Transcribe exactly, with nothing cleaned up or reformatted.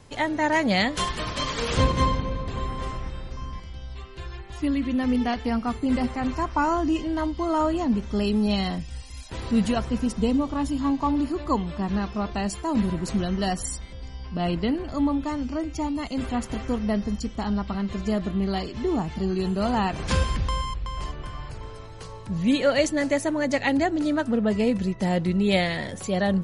Di antaranya, Filipina minta Tiongkok pindahkan kapal di enam pulau yang diklaimnya. Tujuh aktivis demokrasi Hong Kong dihukum karena protes tahun dua ribu sembilan belas. Biden umumkan rencana infrastruktur dan penciptaan lapangan kerja bernilai dua triliun dolar. V O A senantiasa mengajak Anda menyimak berbagai berita dunia. Siaran